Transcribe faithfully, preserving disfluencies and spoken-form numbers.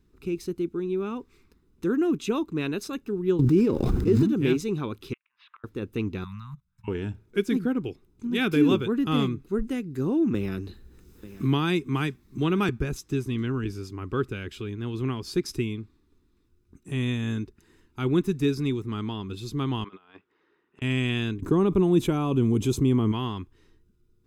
cakes that they bring you out, they're no joke, man. That's like the real deal. Mm-hmm. Isn't it amazing yeah. how a kid can scarf that thing down, though? Oh, yeah. It's like, incredible. Like, yeah, they dude, love it. Where did, um, they, where did that go, man? man? My my One of my best Disney memories is my birthday, actually, and that was when I was sixteen. And I went to Disney with my mom. It's just my mom and I. And growing up an only child and with just me and my mom,